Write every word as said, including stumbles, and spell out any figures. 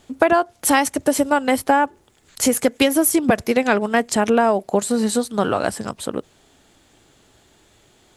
Pero, ¿sabes qué? Te siendo honesta, si es que piensas invertir en alguna charla o cursos, esos no lo hagas en absoluto.